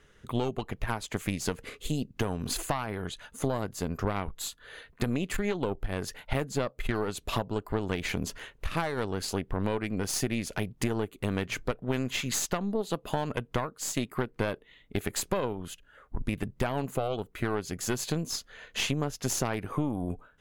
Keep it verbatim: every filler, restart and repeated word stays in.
global catastrophes of heat domes, fires, floods, and droughts. Demetria Lopez heads up Pura's public relations, tirelessly promoting the city's idyllic image, but when she stumbles upon a dark secret that, if exposed, would be the downfall of Pura's existence, she must decide who